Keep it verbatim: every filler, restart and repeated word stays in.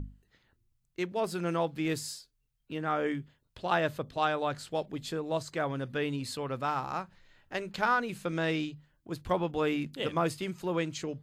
it wasn't an obvious, you know, player for player like swap, which Losco and Abini sort of are. And Carney, for me, was probably yeah. the most influential